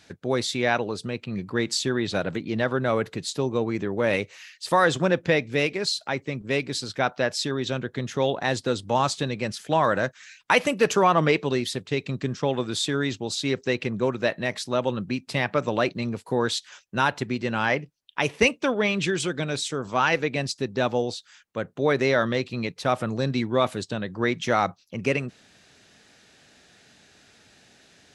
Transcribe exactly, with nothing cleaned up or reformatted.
But boy, Seattle is making a great series out of it. You never know. It could still go either way. As far as Winnipeg, Vegas, I think Vegas has got that series under control, as does Boston against Florida. I think the Toronto Maple Leafs have taken control of the series. We'll see if they can go to that next level and beat Tampa. The Lightning, of course, not to be denied. I think the Rangers are going to survive against the Devils, but boy, they are making it tough. And Lindy Ruff has done a great job in getting